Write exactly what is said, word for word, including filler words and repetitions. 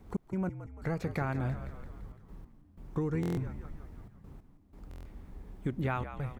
นี่มันราชการนะรู้หรือยังหยุดยาวไป